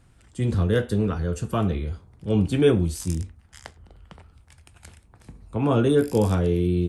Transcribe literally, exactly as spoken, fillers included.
轉頭你一整嗱又出翻嚟嘅，我唔知咩回事。咁啊，呢一個係